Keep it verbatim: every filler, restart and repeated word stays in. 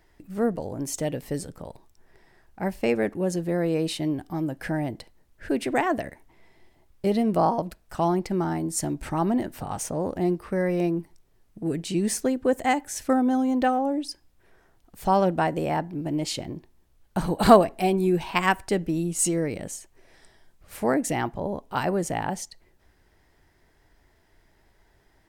verbal instead of physical. Our favorite was a variation on the current "Who'd you rather?" It involved calling to mind some prominent fossil and querying, "Would you sleep with X for a million dollars?" Followed by the admonition, oh, oh, and you have to be serious. For example, I was asked,